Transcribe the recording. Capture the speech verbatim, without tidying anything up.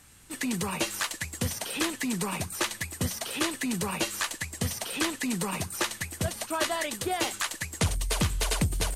Be right. This can't be right. This can't be right. This can't be right. Let's try that again.